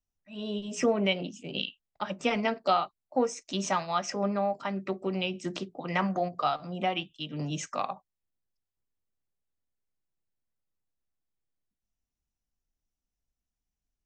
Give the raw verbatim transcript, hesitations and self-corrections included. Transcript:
ええ、そうなんですね。あ、じゃあなんか、コウスケさんはその監督のやつ結構何本か見られているんですか？